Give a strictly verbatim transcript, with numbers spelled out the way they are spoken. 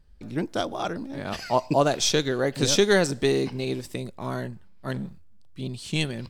Drink that water, man. Yeah, all, all that sugar, right? Because yep. sugar has a big negative thing on, on being human.